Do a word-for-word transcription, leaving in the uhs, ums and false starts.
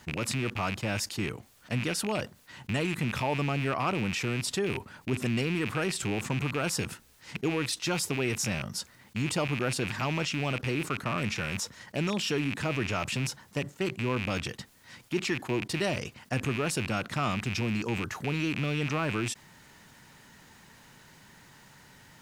what's in your podcast queue. And guess what? Now you can call them on your auto insurance too with the Name Your Price tool from Progressive. It works just the way it sounds. You tell Progressive how much you want to pay for car insurance, and they'll show you coverage options that fit your budget. Get your quote today at Progressive dot com to join the over twenty-eight million drivers.